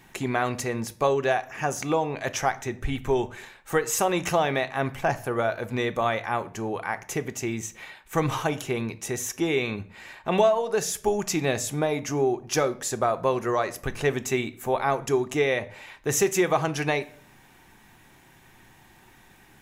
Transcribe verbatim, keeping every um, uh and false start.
Rocky Mountains, Boulder has long attracted people for its sunny climate and plethora of nearby outdoor activities, from hiking to skiing. And while all the sportiness may draw jokes about Boulderites' proclivity for outdoor gear, the city of one hundred eight